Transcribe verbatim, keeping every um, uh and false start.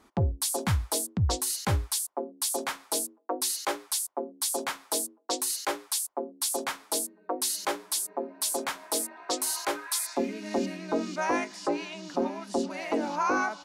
Backseat, cold sweat, hot.